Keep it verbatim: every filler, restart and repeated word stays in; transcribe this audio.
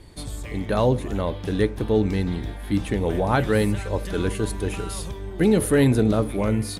Indulge in our delectable menu featuring a wide range of delicious dishes. Bring your friends and loved ones